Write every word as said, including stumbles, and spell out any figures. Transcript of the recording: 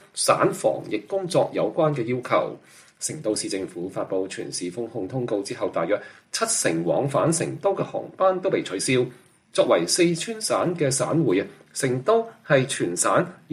省防疫工作有關嘅要求。成都市政府發布全市封控通告之後，大約七成往返成都嘅航班都被取消。作為四川省嘅省會啊，成都係全省